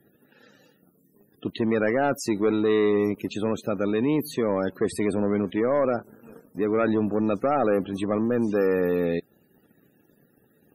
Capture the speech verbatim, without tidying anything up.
tutti i miei ragazzi, quelli che ci sono stati all'inizio e questi che sono venuti ora, di augurargli un buon Natale, principalmente